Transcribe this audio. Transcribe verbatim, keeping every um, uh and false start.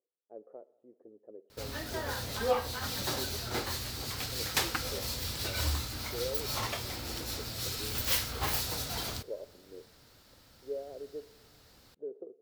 and perhaps you can kind of change yeah, I mean, just, there are sort of